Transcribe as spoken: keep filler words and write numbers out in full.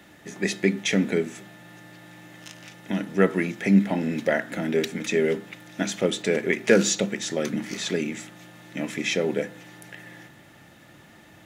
this big chunk of like rubbery ping pong back kind of material. That's supposed to, it does stop it sliding off your sleeve, you know, off your shoulder.